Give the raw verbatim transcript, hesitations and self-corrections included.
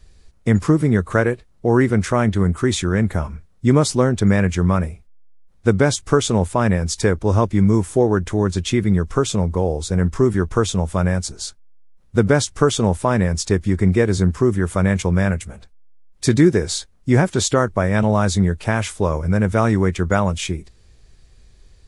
Improving your credit, or even trying to increase your income, you must learn to manage your money. The best personal finance tip will help you move forward towards achieving your personal goals and improve your personal finances. The best personal finance tip you can get is improve your financial management. To do this, you have to start by analyzing your cash flow and then evaluate your balance sheet.